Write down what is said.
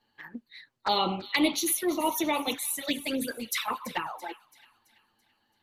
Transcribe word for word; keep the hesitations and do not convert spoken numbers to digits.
Um, and it just revolves around like silly things that we talked about, like